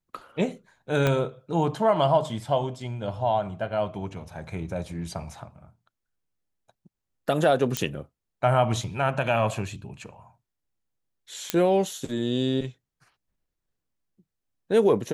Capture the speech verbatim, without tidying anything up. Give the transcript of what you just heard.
诶，呃，我突然蛮好奇，抽筋的话，你大概要多久才可以再继续上场啊？当下就不行了。当然不行，那大概要休息多久啊？休息，因为我也不确